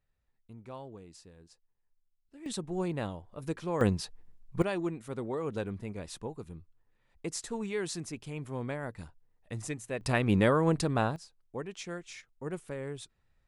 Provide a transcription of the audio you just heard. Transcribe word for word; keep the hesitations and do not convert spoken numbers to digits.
In Galway says, "There is a boy now, of the Clorans, but I wouldn't for the world let him think I spoke of him. It's two years since he came from America, and since that time he never went to Mass, or to church, or to fairs,